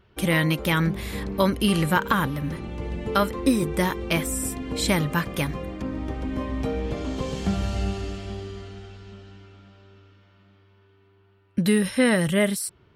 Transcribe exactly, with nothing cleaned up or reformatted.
Krönikan om Ylva Alm av Ida S. Källbacken. Du hörer